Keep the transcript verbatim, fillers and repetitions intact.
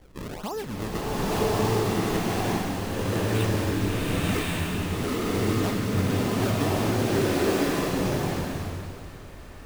How did